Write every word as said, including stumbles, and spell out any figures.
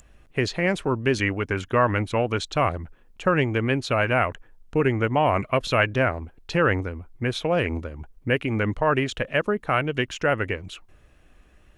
His hands were busy with his garments all this time, turning them inside out, putting them on upside down, tearing them, mislaying them, making them parties to every kind of extravagance.